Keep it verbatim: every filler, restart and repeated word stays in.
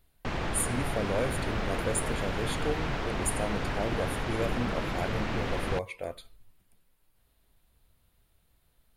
Sie verläuft in nordwestlicher Richtung und ist damit Teil der früheren Oranienburger Vorstadt.